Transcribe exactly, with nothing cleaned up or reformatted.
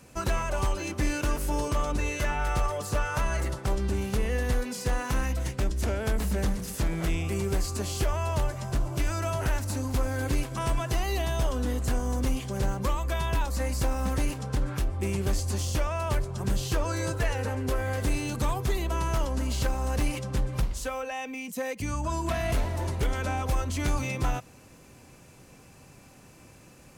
Not only beautiful on the outside, on the inside, you're perfect for me. Be rest assured, you don't have to worry. All my day they only told me when I'm wrong, God, I'll say sorry. Be rest assured, I'ma show you that I'm worthy. You gon' be my only shorty, so let me take you away. Girl, I want you in my